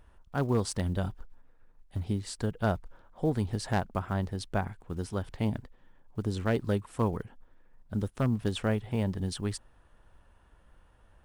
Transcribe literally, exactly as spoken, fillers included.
I will stand up." And he stood up, holding his hat behind his back with his left hand, with his right leg forward, and the thumb of his right hand in his waist.